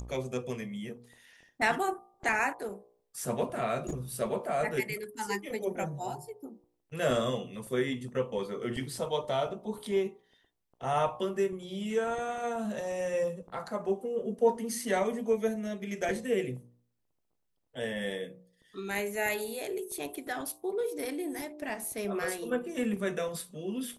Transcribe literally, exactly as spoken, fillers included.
por causa da pandemia. Tá E botado. sabotado, Tá sabotado. Eu querendo não sei falar que quem foi de governou. propósito? Não, não foi de propósito. Eu digo sabotado porque a pandemia é, acabou com o potencial de governabilidade dele. É, Mas aí ele tinha que dar os pulos dele, né? Pra ser ah, mas como é mais. que ele vai dar uns pulos